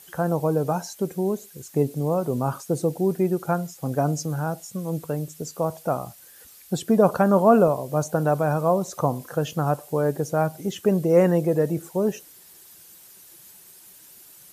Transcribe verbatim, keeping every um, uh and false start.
keine Rolle, was du tust. Es gilt nur, du machst es so gut, wie du kannst, von ganzem Herzen und bringst es Gott dar. Es spielt auch keine Rolle, was dann dabei herauskommt. Krishna hat vorher gesagt, ich bin derjenige, der die Früchte